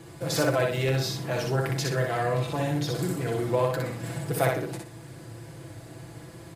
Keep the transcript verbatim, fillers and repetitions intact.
a set of ideas as we're considering our own plan. So we, you know, we welcome the fact that